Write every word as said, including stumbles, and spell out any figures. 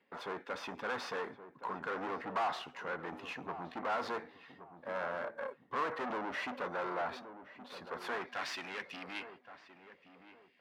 i tassi di interesse con il gradino più basso, cioè venticinque punti base, eh, promettendo un'uscita dalla situazione di tassi negativi